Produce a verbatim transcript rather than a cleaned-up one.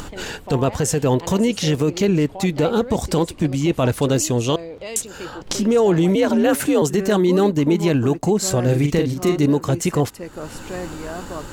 Dans ma précédente chronique, j'évoquais l'étude importante publiée par la Fondation Jean qui met en lumière l'influence déterminante des médias locaux sur la vitalité démocratique en France.